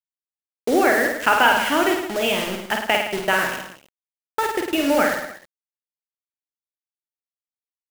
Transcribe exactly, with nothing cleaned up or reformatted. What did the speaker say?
Or how about how does land affect design? Plus a few more.